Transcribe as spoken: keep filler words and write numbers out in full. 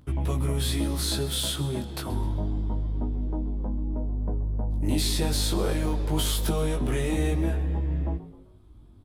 Погрузился в суету, неся свое пустое бремя.